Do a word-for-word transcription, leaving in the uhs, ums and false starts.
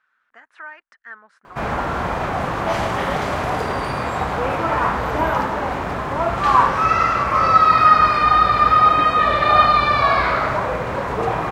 That's right, Amos Norton.